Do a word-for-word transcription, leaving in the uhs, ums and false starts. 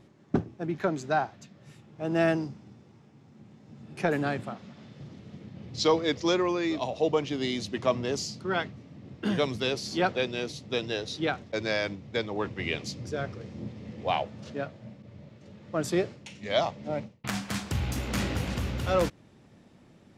That becomes that. And then cut a knife out. So it's literally a whole bunch of these become this? Correct. Becomes this, yep. then this, then this. Yeah. And then, then the work begins. Exactly. Wow. Yeah. Want to see it? Yeah. All right. That'll